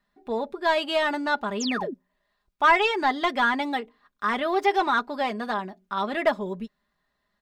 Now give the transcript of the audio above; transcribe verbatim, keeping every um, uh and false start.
Pop ഗായികയാണെന്നാ പറയുന്നത്. പഴയ നല്ല ഗാനങ്ങൾ അരോചകമാക്കുക എന്നതാണ് അവരുടെ ഹോബി.